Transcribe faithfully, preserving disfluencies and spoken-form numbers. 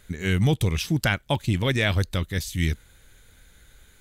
motoros futár, aki vagy elhagyta a kesztyűjét,